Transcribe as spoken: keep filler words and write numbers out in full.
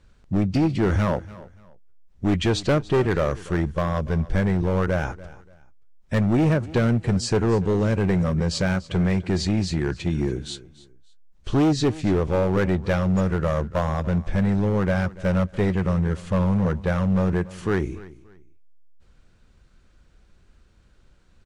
We need your help. We just updated our free Bob and Penny Lord app. And we have done considerable editing on this app to make it easier to use. Please, if you have already downloaded our Bob and Penny Lord app, then update it on your phone or download it free.